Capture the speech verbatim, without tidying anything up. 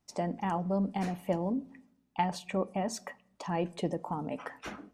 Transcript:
an album and a film, Astro-esque, tied to the comic.